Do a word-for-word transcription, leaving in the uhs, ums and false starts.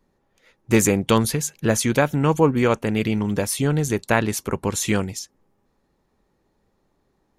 Desde entonces, la ciudad no volvió a tener inundaciones de tales proporciones.